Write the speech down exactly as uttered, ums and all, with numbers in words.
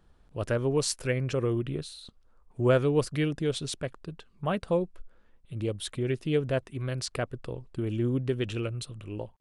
Whatever was strange or odious, whoever was guilty or suspected, might hope, in the obscurity of that immense capital, to elude the vigilance of the law.